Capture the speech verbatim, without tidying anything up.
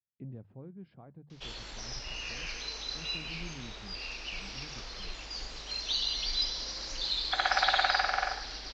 In der Folge scheiterte der geplante Verkauf und von Indonesien an Ägypten.